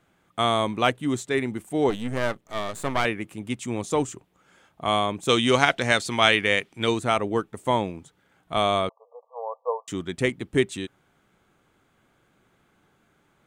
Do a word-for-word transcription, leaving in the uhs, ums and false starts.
um, like you were stating before, you have uh, somebody that can get you on social. Um, so you'll have to have somebody that knows how to work the phones, uh, to take the picture.